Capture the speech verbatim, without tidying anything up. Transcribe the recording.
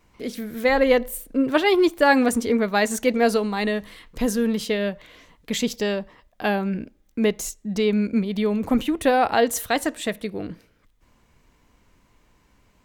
Ich werde jetzt wahrscheinlich nicht sagen, was nicht irgendwer weiß. Es geht mehr so um meine persönliche Geschichte ähm, mit dem Medium Computer als Freizeitbeschäftigung.